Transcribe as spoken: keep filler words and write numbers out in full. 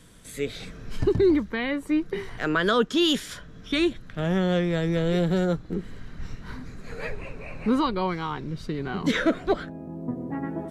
Vis. Gebijsie. Maar nou teeth. See? This is all going on, just so you know.